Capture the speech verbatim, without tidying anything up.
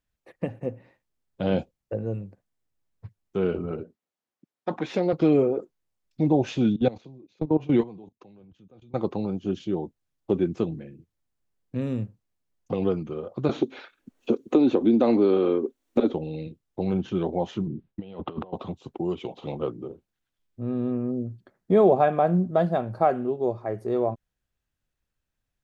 哎，承认。对对，它不像那个圣斗士一样，圣圣斗士有很多同人志，但是那个同人志是有特点正美嗯，承认的，啊但是小但是小叮当的那种同人志的话是没有得到藤子不二雄承认的。嗯，因为我还蛮蛮想看，如果海贼王